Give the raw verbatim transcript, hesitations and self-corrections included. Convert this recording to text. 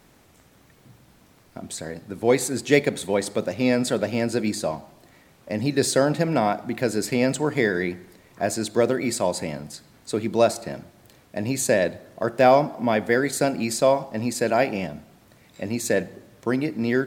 I'm sorry, the voice is Jacob's voice, but the hands are the hands of Esau. And he discerned him not, because his hands were hairy, as his brother Esau's hands. So he blessed him. And he said, Art thou my very son Esau? And he said, I am. And he said, Bring it near